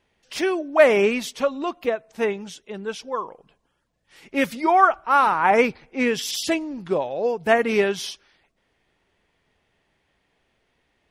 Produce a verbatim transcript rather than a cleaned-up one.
two ways to look at things in this world. If your eye is single, that is,